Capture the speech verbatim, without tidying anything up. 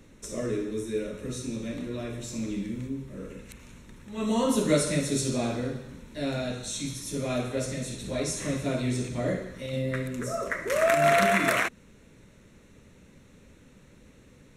Started, was it a personal event in your life or someone you knew? Or? My mom's a breast cancer survivor. Uh, she survived breast cancer twice, twenty-five years apart, and uh,